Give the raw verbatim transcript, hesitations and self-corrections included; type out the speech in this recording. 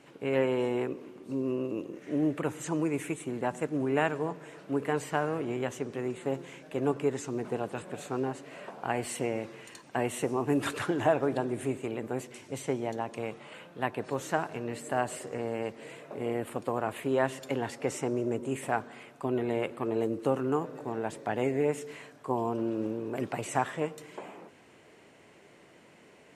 eh, un proceso muy difícil de hacer, muy largo, muy cansado, y ella siempre dice que no quiere someter a otras personas a ese, a ese momento tan largo y tan difícil. Entonces es ella la que, la que posa en estas eh, eh, fotografías en las que se mimetiza con el, con el entorno, con las paredes, con el paisaje.